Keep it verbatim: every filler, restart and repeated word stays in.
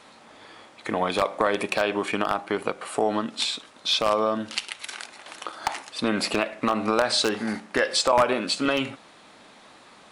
You can always upgrade the cable if you're not happy with the performance. So um, it's an interconnect nonetheless, so you can get started instantly.